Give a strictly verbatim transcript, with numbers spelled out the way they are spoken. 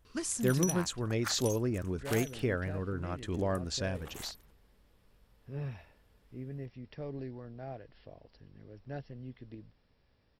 Listen Their movements that. were made slowly and with great care in order not to alarm the savages. Even if you totally were not at fault and there was nothing you could be